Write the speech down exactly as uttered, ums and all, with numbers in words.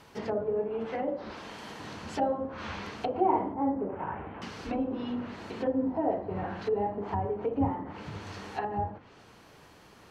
cellular research. So again, emphasize. Maybe it doesn't hurt, you know, to emphasize it again. Uh,